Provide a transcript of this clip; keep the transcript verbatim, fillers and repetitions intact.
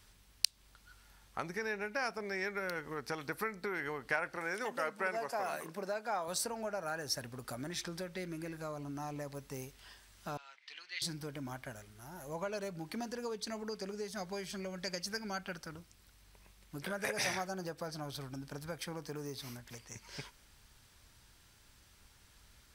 అందుకని ఏంటంటే అతన్ని చాలా డిఫరెంట్ క్యారెక్టర్ అనేది ఒక అభిప్రాయానికి వస్తుంది. ఇప్పుడు దాకా అవసరం కూడా రాలేదు సార్. ఇప్పుడు కమ్యూనిస్టులతోటి మింగిల్ కావాలన్నా లేకపోతే తెలుగుదేశంతో మాట్లాడాలన్నా, ఒకవేళ రేపు ముఖ్యమంత్రిగా వచ్చినప్పుడు తెలుగుదేశం అపోజిషన్లో ఉంటే ఖచ్చితంగా మాట్లాడతాడు. ముఖ్యమంత్రిగా సమాధానం చెప్పాల్సిన అవసరం ఉంటుంది ప్రతిపక్షంలో తెలుగుదేశం ఉన్నట్లయితే.